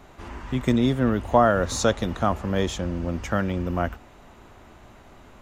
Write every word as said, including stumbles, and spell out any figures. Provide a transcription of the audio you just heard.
You can even require a second confirmation when turning the microphone.